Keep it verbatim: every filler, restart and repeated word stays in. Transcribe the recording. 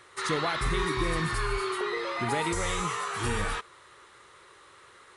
Joe Y P again. You ready, Rain? Yeah.